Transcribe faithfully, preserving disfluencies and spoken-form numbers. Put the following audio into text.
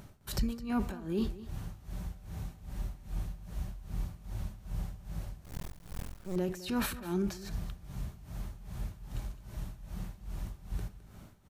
softening your belly. Relax your front.